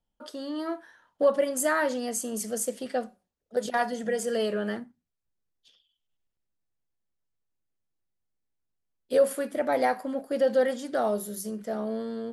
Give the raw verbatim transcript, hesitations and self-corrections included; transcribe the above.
pouquinho o aprendizagem, assim, se você fica rodeado de brasileiro, né? Eu fui trabalhar como cuidadora de idosos, então